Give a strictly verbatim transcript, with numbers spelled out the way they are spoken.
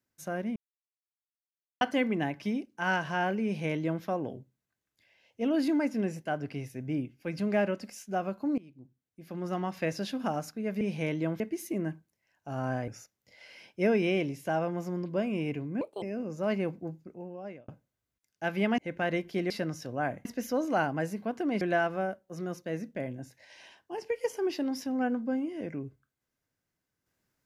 Para terminar aqui, a Halle Hellion falou: elogio mais inusitado que recebi foi de um garoto que estudava comigo. E fomos a uma festa churrasco e havia Hellion e a piscina. Ai, Deus. Eu e ele estávamos no banheiro. Meu Deus, olha o... o olha, ó. Havia mais... Reparei que ele mexia no celular. As pessoas lá, mas enquanto eu mexia, eu olhava os meus pés e pernas. Mas por que você está mexendo no celular no banheiro?